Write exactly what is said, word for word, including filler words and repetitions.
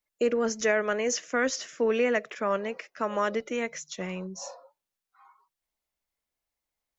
It was Germany's first fully electronic commodity exchange.